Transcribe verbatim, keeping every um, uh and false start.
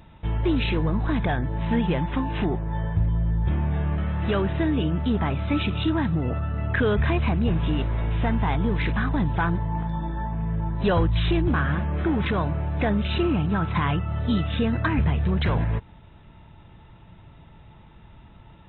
历史文化等资源丰富，有森林一百三十七万亩，可开采面积三百六十八万方，有铅麻、杜仲等天然药材一千二百多种。